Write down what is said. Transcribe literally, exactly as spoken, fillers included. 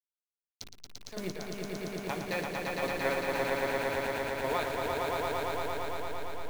Tamten